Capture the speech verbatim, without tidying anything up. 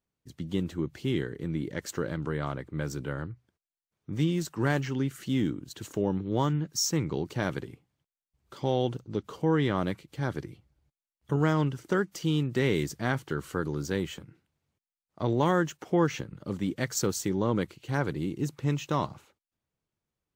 begin to appear in the extraembryonic mesoderm. These gradually fuse to form one single cavity, called the chorionic cavity. Around thirteen days after fertilization, a large portion of the exocoelomic cavity is pinched off.